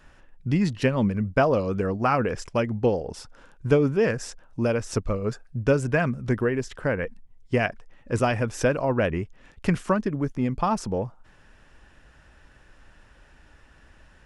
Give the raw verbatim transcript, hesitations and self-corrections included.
These gentlemen bellow their loudest like bulls, though this, let us suppose, does them the greatest credit. Yet, as I have said already, confronted with the impossible,